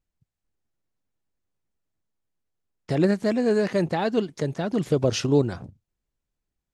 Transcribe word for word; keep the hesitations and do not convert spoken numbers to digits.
ثلاثة ثلاثة ده كان تعادل، كان تعادل في برشلونة.